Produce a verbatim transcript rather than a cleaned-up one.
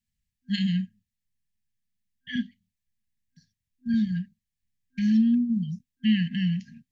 음. 음. 음. 음음.